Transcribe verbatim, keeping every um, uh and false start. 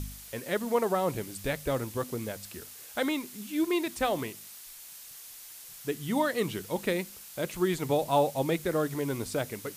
And everyone around him is decked out in Brooklyn Nets gear. I mean, you mean to tell me that you are injured? Okay, that's reasonable. I'll, I'll make that argument in a second. But